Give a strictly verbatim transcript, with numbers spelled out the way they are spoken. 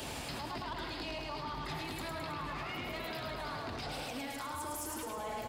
Oh my god, he's really hot. He's really hot. Really, really hot. And there's also Superboy.